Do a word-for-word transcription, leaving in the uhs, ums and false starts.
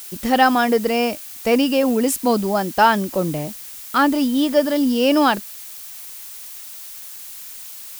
ಈ ಥರ ಮಾಡಿದ್ರೆ ತೆರಿಗೆ ಉಳಿಸ್ಬೋದು ಅಂತ ಅನ್ಕೊಂಡೆ, ಆದ್ರೆ ಈಗದ್ರಲ್ಲಿ ಏನೂ ಅರ್ಥ